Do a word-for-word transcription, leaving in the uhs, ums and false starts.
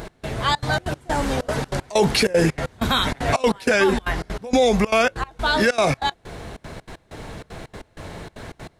I love him tell me what to do. Okay. Okay. Come on, Come on blood. Yeah.